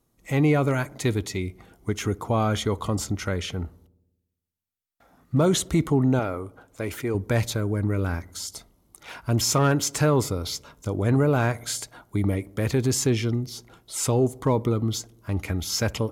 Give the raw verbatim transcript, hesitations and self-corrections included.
any other activity which requires your concentration. Most people know they feel better when relaxed, and science tells us that when relaxed, we make better decisions, solve problems, and can settle